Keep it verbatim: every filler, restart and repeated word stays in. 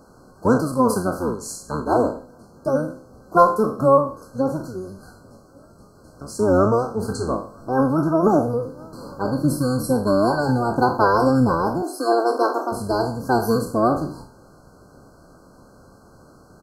Quantos gols você já fez? Gandaia? Tem quatro gols já fiz. Então você ama o futebol? É o futebol mesmo. A deficiência dela não atrapalha em nada se ela vai ter a capacidade de fazer esporte